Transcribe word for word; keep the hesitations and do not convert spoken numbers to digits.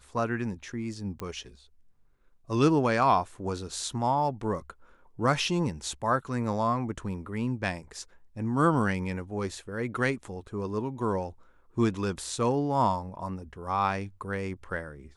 fluttered in the trees and bushes. A little way off was a small brook, rushing and sparkling along between green banks, and murmuring in a voice very grateful to a little girl who had lived so long on the dry, gray prairies.